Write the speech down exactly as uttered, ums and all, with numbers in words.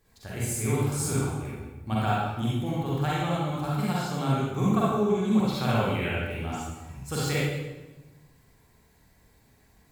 エッセイを多数発表。また日本と台湾の架け橋となる文化交流にも力を入れられています。そして